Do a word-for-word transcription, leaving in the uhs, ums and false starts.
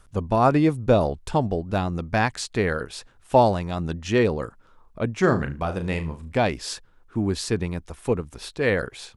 The body of Bell tumbled down the back stairs, falling on the jailer, a German by the name of Geiss, who was sitting at the foot of the stairs.